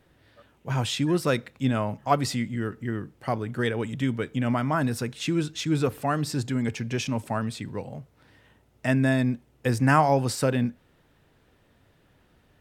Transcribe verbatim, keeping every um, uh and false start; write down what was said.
wow, she was like, you know, obviously you're you're probably great at what you do, but you know, my mind is like she was she was a pharmacist doing a traditional pharmacy role, and then is now all of a sudden